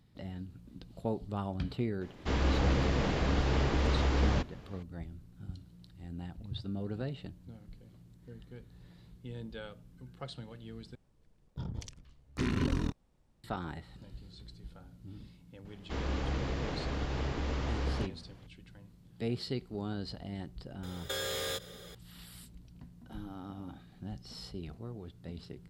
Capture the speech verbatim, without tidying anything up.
and, quote, volunteered so that the program. Um, and that was the motivation. Oh, okay, very good. And uh, approximately what year was this? Five. nineteen sixty-five. Mm-hmm. And where did you go to basic infantry training? Basic was at, uh, uh, let's see, where was basic?